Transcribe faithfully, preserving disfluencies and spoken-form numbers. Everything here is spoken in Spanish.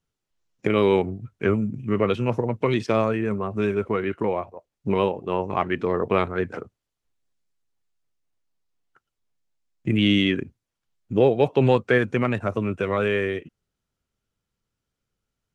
Pero es un- me parece una forma actualizada y demás de, de poder ir probando nuevos, nuevos ámbitos de lo para analizar. Y vos, vos cómo te, te manejas con el tema de